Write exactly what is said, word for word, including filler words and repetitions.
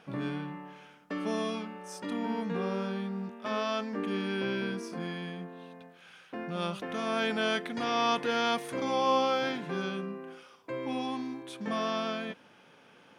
wolltst du mein Angesicht nach deiner Gnade erfreuen und mein